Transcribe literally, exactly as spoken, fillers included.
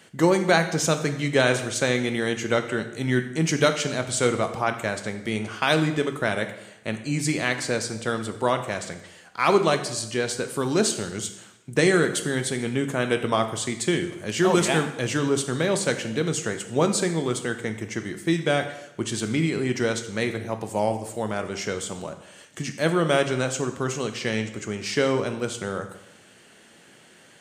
Going back to something you guys were saying in your introductor in your introduction episode about podcasting being highly democratic and easy access in terms of broadcasting, I would like to suggest that for listeners, they are experiencing a new kind of democracy too. As your oh, listener, yeah. as your listener mail section demonstrates, one single listener can contribute feedback, which is immediately addressed and may even help evolve the format of a show somewhat. Could you ever imagine that sort of personal exchange between show and listener